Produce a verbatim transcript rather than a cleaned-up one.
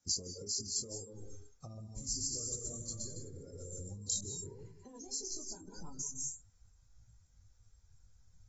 It's like this, and so um, pieces start to come together that have one story. Uh, let's just talk about the cast.